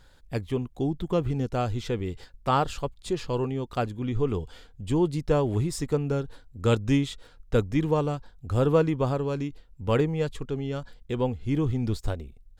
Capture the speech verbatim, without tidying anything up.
একজন কৌতুকাভিনেতা হিসেবে তাঁর সবচেয়ে স্মরণীয় কাজগুলি হল জো জিতা ওহি সিকন্দর, গর্দিশ, তকদিরওয়ালা, ঘরওয়ালি বাহারওয়ালি, বড়ে মিয়াঁ ছোটে মিয়াঁ এবং হিরো হিন্দুস্তানি।